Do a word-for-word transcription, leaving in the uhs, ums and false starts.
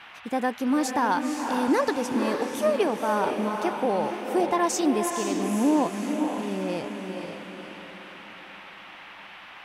いただきました。えー、なんとですね、お給料が、まあ、結構増えたらしいんですけれども、